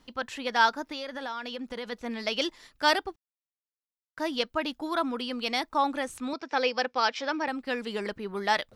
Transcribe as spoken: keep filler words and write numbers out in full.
கைப்பற்றியதாக தேர்தல் ஆணையம் தெரிவித்த நிலையில் கருப்பு எப்படி கூற முடியும் என காங்கிரஸ் மூத்த தலைவர் ப. சிதம்பரம் கேள்வி எழுப்பியுள்ளார்.